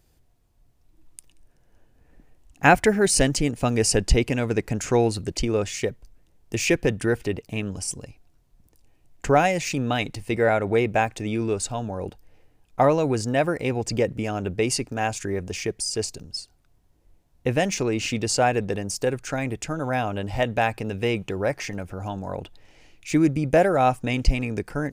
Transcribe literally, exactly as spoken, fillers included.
After her sentient fungus had taken over the controls of the Telos ship, the ship had drifted aimlessly. Try as she might to figure out a way back to the Ulos homeworld, Arla was never able to get beyond a basic mastery of the ship's systems. Eventually, she decided that instead of trying to turn around and head back in the vague direction of her homeworld, she would be better off maintaining the current